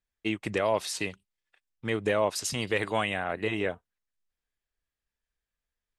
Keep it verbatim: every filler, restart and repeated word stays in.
Meio que The Office, meio The Office, assim, vergonha alheia.